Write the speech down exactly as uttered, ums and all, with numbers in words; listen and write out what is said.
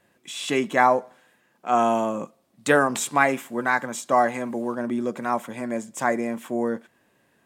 shake out. Uh, Durham Smythe, we're not going to start him, but we're going to be looking out for him as the tight end for